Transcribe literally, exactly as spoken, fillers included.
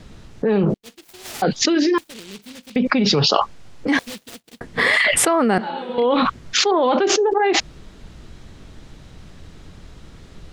うん。通じなくてめちゃめちゃびっくりしました。そうなん。そう、私の場合